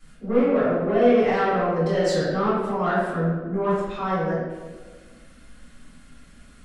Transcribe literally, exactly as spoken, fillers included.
We were way out on the desert, not far from North Pilot.